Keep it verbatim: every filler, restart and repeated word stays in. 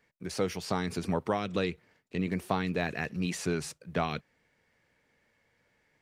the social sciences more broadly, and you can find that at Mises dot org.